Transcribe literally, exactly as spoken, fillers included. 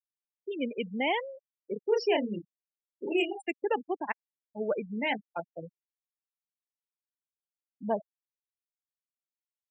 من إدمان الكرسي يمين، تقولي لنفسك كده بصوت عالي هو إدمان حرفيا. بس